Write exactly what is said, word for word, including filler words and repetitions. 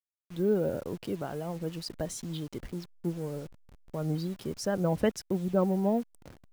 de euh, ok bah là en fait je sais pas si j'ai été prise pour, euh, pour la musique et tout ça, mais en fait au bout d'un moment